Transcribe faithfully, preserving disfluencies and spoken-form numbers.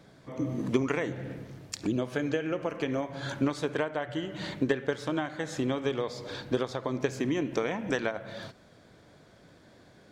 de un rey. Y no ofenderlo porque no, no se trata aquí del personaje, sino de los, de los acontecimientos, ¿eh? de la